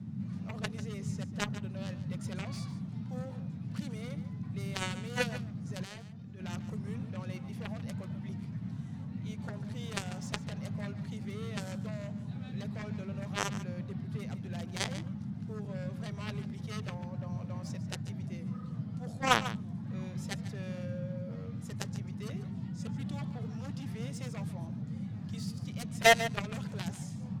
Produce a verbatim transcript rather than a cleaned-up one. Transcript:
organiser cette table de Noël d'excellence pour primer les meilleurs élèves de la commune dans les différentes écoles publiques, y compris euh, certaines écoles privées, euh, dont l'école de l'honorable député Abdoulaye Diaye, pour euh, vraiment l'impliquer dans, dans, dans cette activité. Pourquoi euh, cette, euh, cette activité? C'est plutôt pour motiver ces enfants qui, qui excellent dans leur classe,